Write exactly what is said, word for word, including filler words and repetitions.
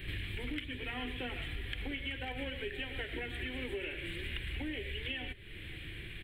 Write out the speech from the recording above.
Вы будете, потому что мы недовольны тем, как прошли выборы. Мы имеем...